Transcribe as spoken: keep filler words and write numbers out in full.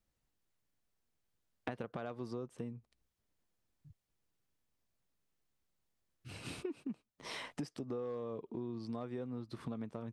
Atrapalhava os outros ainda. Tu estudou os nove anos do fundamental?